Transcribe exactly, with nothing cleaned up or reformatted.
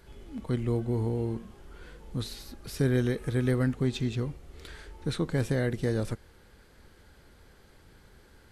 कोई लोगो हो, उससे रिले, रिलेवेंट कोई चीज़ हो, तो इसको कैसे ऐड किया जा सकता है।